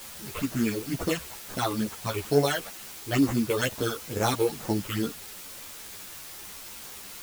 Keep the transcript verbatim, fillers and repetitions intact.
Ik zit hier in Utrecht, samen met Harry Vollaert, Managing Director Rabo Frontier